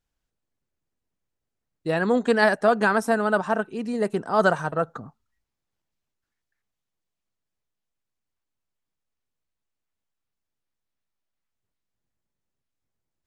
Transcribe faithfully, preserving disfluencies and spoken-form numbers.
يعني ممكن اتوجع مثلا وانا بحرك ايدي، لكن اقدر احركها.